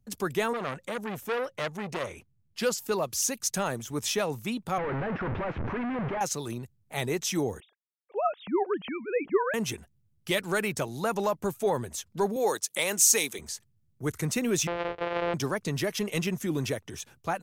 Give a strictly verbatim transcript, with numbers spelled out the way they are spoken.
per gallon on every fill every day. Just fill up six times with Shell V-Power Nitro Plus Premium Gasoline, and it's yours. Plus, you'll rejuvenate your engine. Get ready to level up performance, rewards, and savings with continuous direct injection engine fuel injectors. Platinum